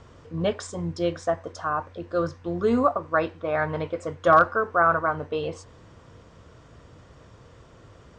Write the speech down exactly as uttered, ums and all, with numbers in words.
nicks and digs at the top. It goes blue right there, and then it gets a darker brown around the base.